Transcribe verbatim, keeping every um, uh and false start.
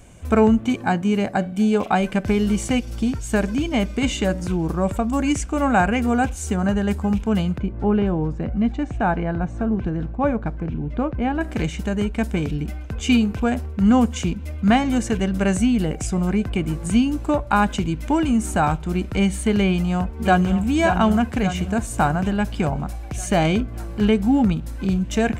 Pronti a dire addio ai capelli secchi? Sardine e pesce azzurro favoriscono la regolazione delle componenti oleose necessarie alla salute del cuoio capelluto e alla crescita dei capelli. cinque. Noci. Meglio se del Brasile, sono ricche di zinco, acidi polinsaturi e selenio, danno il via a una crescita sana della chioma. sei. Legumi. In cerca